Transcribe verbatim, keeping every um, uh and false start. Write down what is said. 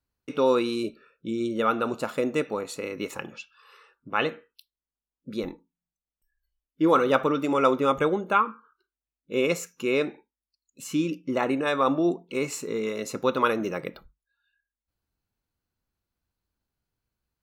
y, y llevando a mucha gente, pues eh, diez años, ¿vale? Bien. Y bueno, ya por último, la última pregunta es que si la harina de bambú es, eh, se puede tomar en dieta keto.